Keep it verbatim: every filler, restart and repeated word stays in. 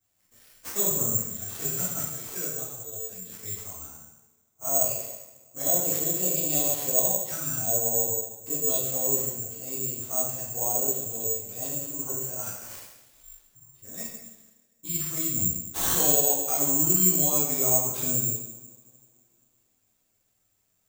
So perfect. I could have done, I could have done the whole thing just based on that. Alright. Merrick, if you're taking Nashville, yeah, I will dip my toes in the Canadian content waters and go to Vancouver tonight. Okay? E. Friedman. So I really wanted the opportunity